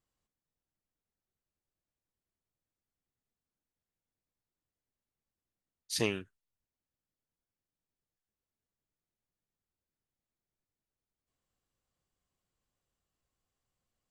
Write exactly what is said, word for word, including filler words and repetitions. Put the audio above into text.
Sim.